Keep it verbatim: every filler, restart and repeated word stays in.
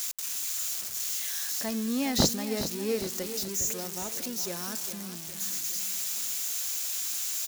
Конечно, я верю, такие слова приятные.